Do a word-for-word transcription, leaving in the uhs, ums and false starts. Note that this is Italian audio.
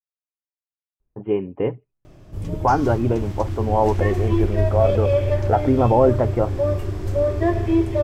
gente, quando arriva in un posto nuovo, per esempio, mi ricordo la prima volta che ho